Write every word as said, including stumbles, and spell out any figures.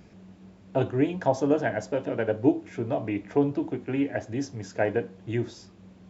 agreeing counsellors and experts felt that the book should not be thrown too quickly as this misguided youths